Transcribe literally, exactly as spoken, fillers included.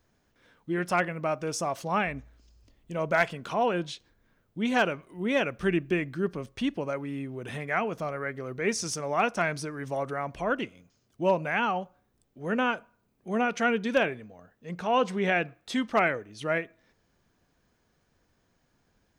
We were talking about this offline. You know, back in college, we had a we had a pretty big group of people that we would hang out with on a regular basis, and a lot of times it revolved around partying. Well, now we're not we're not trying to do that anymore. In college, we had two priorities, right?